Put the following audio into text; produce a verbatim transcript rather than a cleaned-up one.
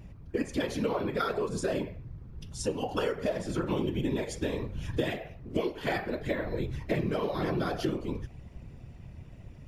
It's catching on. The guy goes to say, single player passes are going to be the next thing. That won't happen apparently. And no, I am not joking.